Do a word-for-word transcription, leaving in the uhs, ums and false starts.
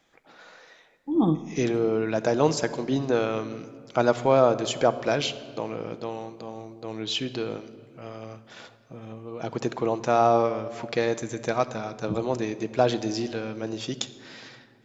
Hmm. Et le- la Thaïlande, ça combine euh, à la fois de superbes plages dans le, dans, dans- dans le sud, euh, euh, à côté de Koh Lanta, euh, Phuket, et cetera. Tu as, vraiment des, des plages et des îles euh, magnifiques.